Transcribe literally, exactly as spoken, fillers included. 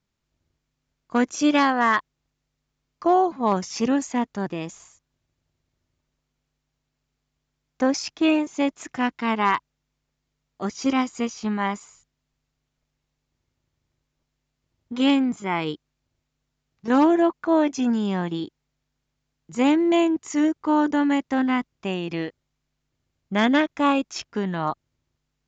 こちらは広報城里です。都市建設課からお知らせします。現在、道路工事により全面通行止めとなっているななかい地区の